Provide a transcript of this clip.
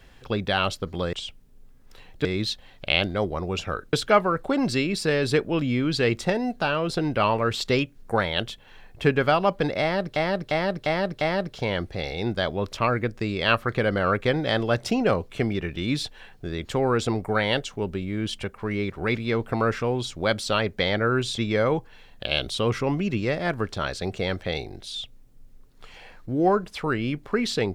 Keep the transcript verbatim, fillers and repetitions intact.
douse the blaze. And no one was hurt. Discover Quincy says it will use a ten thousand dollars state grant to develop an ad, ad, ad, ad, ad campaign that will target the African American and Latino communities. The tourism grant will be used to create radio commercials, website banners, S E O, and social media advertising campaigns. Ward three Precinct